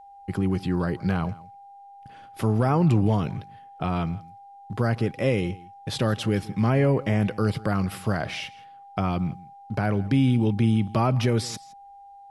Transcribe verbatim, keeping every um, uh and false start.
with you right now. For round one, um, bracket A starts with Mayo and Earthbound Fresh. Um, battle B will be Bob Joe